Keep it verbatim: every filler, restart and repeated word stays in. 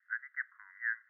อันนี้เก็บของยัง